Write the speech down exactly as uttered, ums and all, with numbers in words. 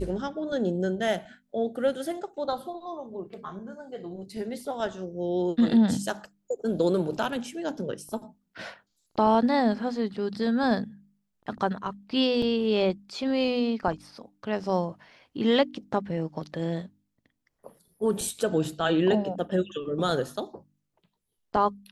지금 하고는 있는데 어 그래도 생각보다 손으로 뭐 이렇게 만드는 게 너무 재밌어가지고 응, 응. 시작했거든. 너는 뭐 다른 취미 같은 거 있어? 나는 사실 요즘은 약간 악기에 취미가 있어. 그래서 일렉 기타 배우거든. 오, 진짜 멋있다. 일렉 어, 기타 배운 지 얼마나 됐어? 나